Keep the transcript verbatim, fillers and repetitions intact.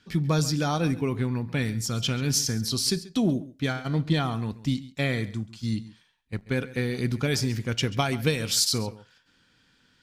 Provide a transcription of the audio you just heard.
più basilare di quello che uno pensa, cioè nel senso, se tu piano piano ti educhi, e per e educare significa, cioè vai verso